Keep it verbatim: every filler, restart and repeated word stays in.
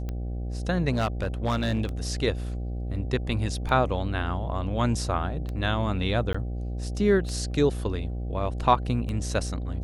standing up at one end of the skiff and dipping his paddle now on one side, now on the other, steered skillfully while talking incessantly.